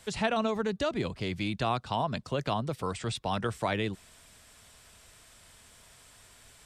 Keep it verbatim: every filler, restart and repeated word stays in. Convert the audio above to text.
Just head on over to W O K V dot com and click on the First Responder Friday.